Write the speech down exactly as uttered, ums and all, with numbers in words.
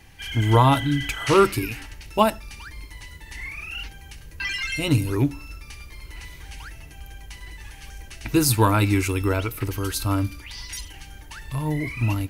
Rotten turkey. What? Anywho. This is where I usually grab it for the first time. Oh my